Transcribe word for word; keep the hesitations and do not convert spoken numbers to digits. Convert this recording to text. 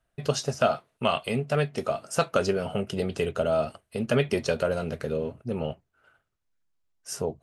としてさ、まあエンタメっていうか、サッカー自分本気で見てるから、エンタメって言っちゃうとあれなんだけど、でも、そう。